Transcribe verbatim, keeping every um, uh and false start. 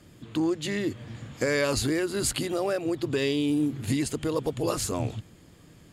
Atitude, é, às vezes, que não é muito bem vista pela população.